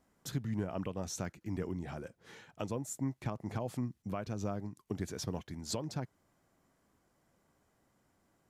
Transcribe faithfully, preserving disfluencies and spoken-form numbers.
Tribüne am Donnerstag in der Unihalle. Ansonsten Karten kaufen, weitersagen und jetzt erstmal noch den Sonntag.